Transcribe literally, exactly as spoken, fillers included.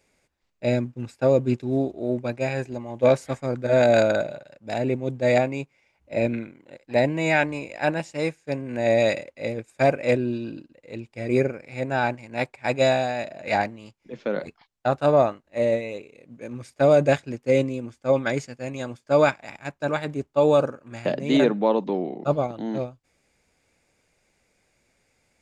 آآ بمستوى بهدوء وباجهّز لموضوع السفر ده بقى لي مدة يعني، آمم، لإن يعني أنا شايف إن آآ فرق ال الcareer هنا عن هناك حاجة يعني إيه فرق؟ آه طبعًا، آآ مستوى دخل تاني، مستوى معيشة تانية، مستوى حتى الواحد يتطوّر تقدير مهنيًا. برضه. طبعًا، إمم. طبعًا.